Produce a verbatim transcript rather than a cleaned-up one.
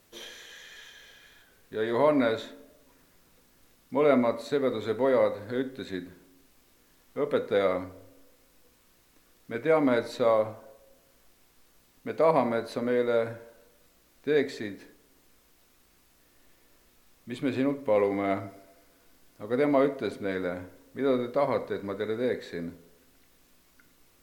ja Johannes, mõlemad Sebeduse pojad, ütlesid: õpetaja, me teame, et sa, me tahame, et sa meile teeksid, mis me sinult palume. Aga tema ütles neile: mida te tahate, et ma teile teeksin?